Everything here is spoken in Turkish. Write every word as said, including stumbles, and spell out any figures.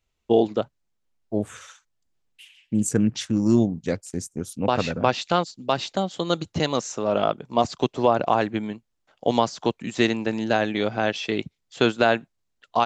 Dolda. Of. İnsanın çığlığı olacak ses diyorsun o Baş, kadar ha. baştan baştan sona bir teması var abi. Maskotu var albümün. O maskot üzerinden ilerliyor her şey. Sözler